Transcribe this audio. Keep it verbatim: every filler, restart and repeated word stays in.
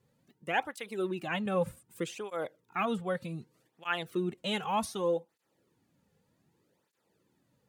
that particular week, I know f- for sure I was working Y N Food and also